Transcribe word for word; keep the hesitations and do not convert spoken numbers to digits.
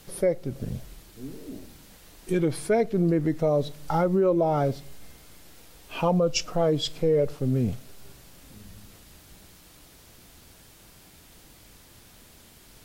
affected me. It affected me because I realized how much Christ cared for me.